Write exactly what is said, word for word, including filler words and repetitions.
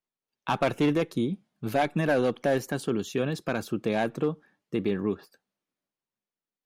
A partir de aquí, Wagner adopta estas soluciones para su teatro de Bayreuth.